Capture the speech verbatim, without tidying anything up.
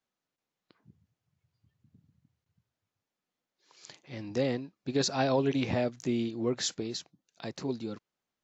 And then because I already have the workspace, I told you